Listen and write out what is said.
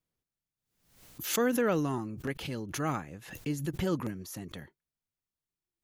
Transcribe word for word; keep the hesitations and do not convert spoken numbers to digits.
Further along Brickhill Drive is the Pilgrims Centre.